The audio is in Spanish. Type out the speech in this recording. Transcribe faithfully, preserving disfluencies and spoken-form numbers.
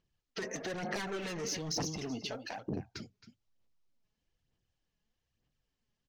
Pero acá no le decimos estilo Michoacán.